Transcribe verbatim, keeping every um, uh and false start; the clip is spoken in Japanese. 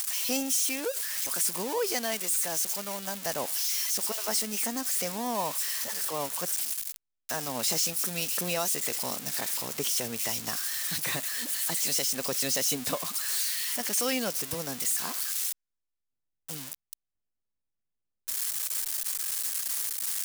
編集とかすごいじゃないですか。そこの、なんだろう。そこの場所に行かなくても、なんかこう、こあの、写真組み、組み合わせて、こう、なんかこう、できちゃうみたいな。なんか、あっちの写真とこっちの写真と。なんかそういうのってどうなんですか？うん。